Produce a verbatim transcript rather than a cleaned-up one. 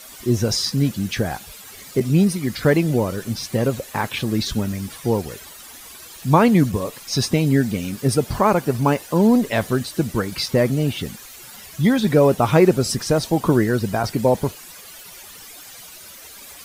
is a sneaky trap. It means that you're treading water instead of actually swimming forward. My new book, Sustain Your Game, is a product of my own efforts to break stagnation. Years ago, at the height of a successful career as a basketball professional,